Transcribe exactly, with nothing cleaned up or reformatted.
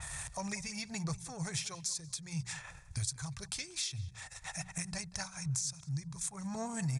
Only the evening before, Schultz said to me, "There's a complication," and I died suddenly before morning.